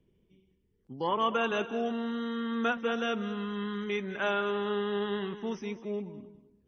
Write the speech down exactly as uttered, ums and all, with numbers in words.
ضرب لكم مثلا من أنفسكم